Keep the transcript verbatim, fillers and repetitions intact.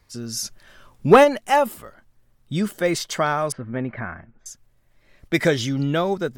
whenever you face trials of many kinds, because you know that